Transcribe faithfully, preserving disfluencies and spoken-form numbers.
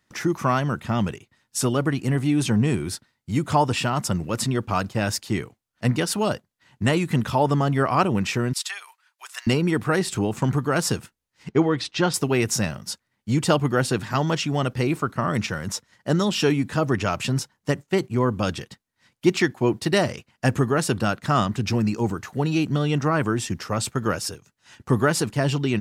True crime or comedy, celebrity interviews or news, you call the shots on what's in your podcast queue. And guess what? Now you can call them on your auto insurance too with the Name Your Price tool from Progressive. It works just the way it sounds. You tell Progressive how much you want to pay for car insurance, and they'll show you coverage options that fit your budget. Get your quote today at Progressive dot com to join the over twenty-eight million drivers who trust Progressive. Progressive Casualty